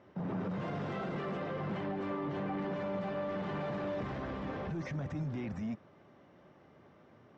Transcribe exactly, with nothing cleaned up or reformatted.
Hükümetin verdiği